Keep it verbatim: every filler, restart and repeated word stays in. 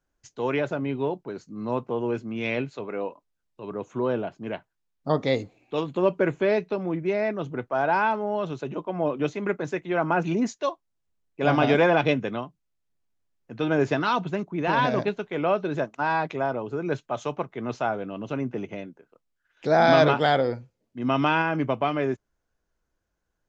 historias, amigo, pues no todo es miel sobre, sobre hojuelas. Mira. Ok. Todo, todo perfecto, muy bien, nos preparamos. O sea, yo como, yo siempre pensé que yo era más listo que la Ajá. mayoría de la gente, ¿no? Entonces me decían, no, pues ten cuidado, Ajá. que esto, que el otro. Y decían, ah, claro, a ustedes les pasó porque no saben, ¿no? No son inteligentes. Claro, mi mamá, claro. Mi mamá, mi papá me decían,